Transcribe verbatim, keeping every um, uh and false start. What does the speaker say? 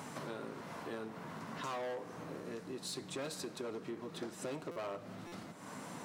uh, and how it, it's suggested to other people to think about